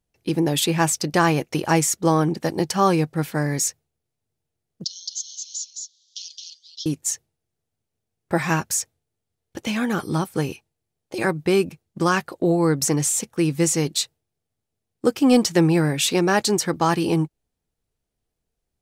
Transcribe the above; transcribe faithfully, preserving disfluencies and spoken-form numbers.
even though she has to dye it the ice blonde that Natalia prefers. Eats. Perhaps. But they are not lovely. They are big, black orbs in a sickly visage. Looking into the mirror, she imagines her body in